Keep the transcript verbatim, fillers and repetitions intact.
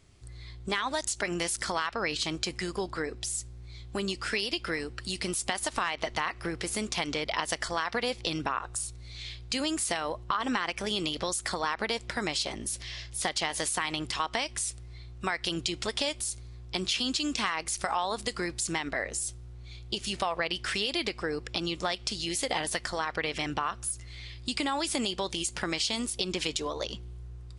Now let's bring this collaboration to Google Groups. When you create a group, you can specify that that group is intended as a collaborative inbox. Doing so automatically enables collaborative permissions, such as assigning topics, marking duplicates, and changing tags for all of the group's members. If you've already created a group and you'd like to use it as a collaborative inbox, you can always enable these permissions individually.